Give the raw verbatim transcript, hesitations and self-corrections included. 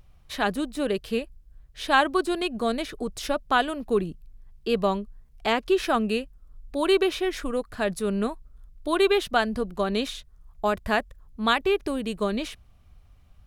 সাযুজ্য রেখে সার্বজনিক গণেশ উৎসব পালন করি এবং একই সঙ্গে পরিবেশের সুরক্ষার জন্য পরিবেশবান্ধব গণেশ অর্থাৎ মাটির তৈরি গণেশ